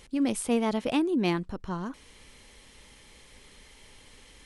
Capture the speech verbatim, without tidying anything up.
You may say that of any man, Papa.